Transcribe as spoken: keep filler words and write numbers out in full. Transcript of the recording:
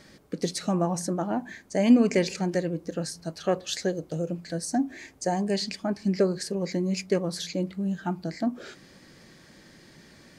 бид нар зохион байгуулсан байгаа. За энэ үйл ажиллагаан дээр бид нар бас тодорхой туршлагыг одоо хуримтлуулсан. За анги ашиглах ухаан технологийн их сургуулийн нээлттэй боловсролын төвийн хамт олон